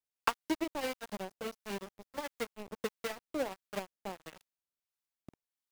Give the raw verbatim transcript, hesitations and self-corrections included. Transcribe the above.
Attivitajiet oħra se jsiru fis-Smart City u fis-Sjaħ Fuqha f'Ras Samer.